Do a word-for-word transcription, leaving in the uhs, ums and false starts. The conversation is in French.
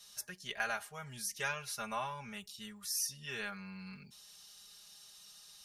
aspect qui est à la fois musical, sonore, mais qui est aussi... Euh,